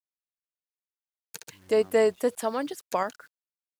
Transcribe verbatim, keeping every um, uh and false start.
Did did did someone just bark?